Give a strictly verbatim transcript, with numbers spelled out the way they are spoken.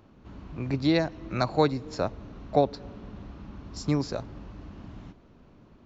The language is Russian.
где находится кот снился